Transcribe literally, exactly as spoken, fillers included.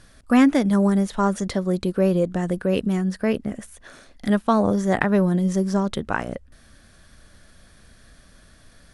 Grant that no one is positively degraded by the great man's greatness, and it follows that everyone is exalted by it.